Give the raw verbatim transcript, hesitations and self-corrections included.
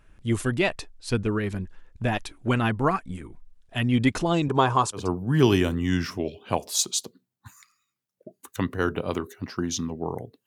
"You forget," said the raven, "that when I brought you, and you declined my hospitality..." It's a really unusual health system compared to other countries in the world.